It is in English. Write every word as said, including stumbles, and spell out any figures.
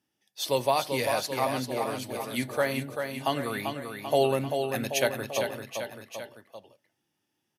Slovakia, Slovakia has common has borders with, with Ukraine, Ukraine Hungary, Hungary, Poland, Poland, and the Czech Republic.